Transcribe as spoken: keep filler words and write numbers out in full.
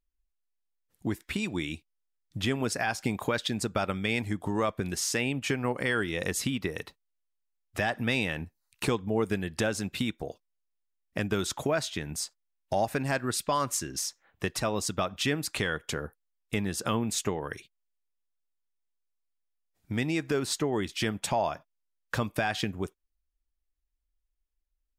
With Pee-wee, Jim was asking questions about a man who grew up in the same general area as he did. That man killed more than a dozen people, and those questions often had responses that tell us about Jim's character in his own story. Many of those stories Jim taught come fashioned with